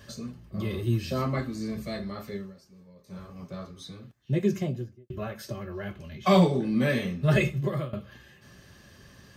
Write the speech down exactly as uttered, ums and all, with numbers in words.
wrestling. Yeah, um, he's Shawn Michaels is in fact my favorite wrestler of all time, one thousand percent. Niggas can't just get Black Star to rap on that shit. Oh man, like bro.